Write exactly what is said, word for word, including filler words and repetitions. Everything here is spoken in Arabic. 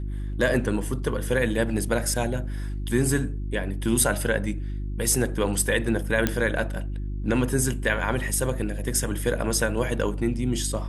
لا، انت المفروض تبقى الفرق اللي هي بالنسبه لك سهله تنزل يعني تدوس على الفرق دي، بحيث انك تبقى مستعد انك تلعب الفرق الاتقل. انما تنزل تعمل- عامل حسابك انك هتكسب الفرقه مثلا واحد او اتنين، دي مش صح.